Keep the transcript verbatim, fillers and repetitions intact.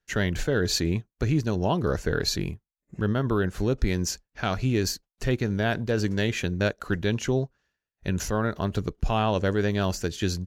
trained Pharisee, but he's no longer a Pharisee. Remember in Philippians how he has taken that designation, that credential, and thrown it onto the pile of everything else that's just